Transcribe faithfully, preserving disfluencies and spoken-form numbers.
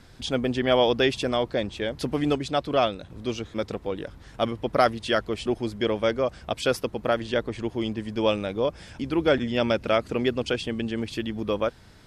będzie miała odejście na Okęcie, co powinno być naturalne w dużych metropoliach, aby poprawić jakość ruchu zbiorowego, a przez to poprawić jakość ruchu indywidualnego. I druga linia metra, którą jednocześnie będziemy chcieli budować,